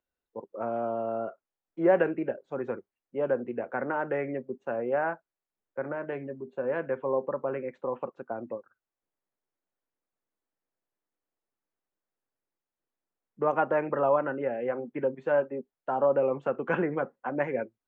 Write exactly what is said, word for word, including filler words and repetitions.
Uh, iya dan tidak, sorry sorry, iya dan tidak. Karena ada yang nyebut saya, karena ada yang nyebut saya developer paling ekstrovert sekantor. Dua kata yang berlawanan ya, yang tidak bisa ditaruh dalam satu kalimat, aneh kan?